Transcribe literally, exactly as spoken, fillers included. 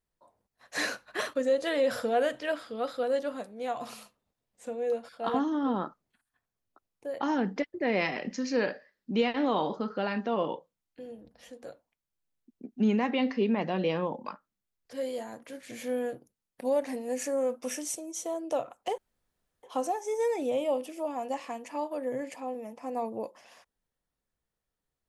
我觉得这里合的这合合的就很妙，所谓的荷兰豆。哦对，哦，真的耶，就是莲藕和荷兰豆，嗯，是的，你那边可以买到莲藕吗？可以呀，这只是不过肯定是不是新鲜的。哎，好像新鲜的也有，就是我好像在韩超或者日超里面看到过。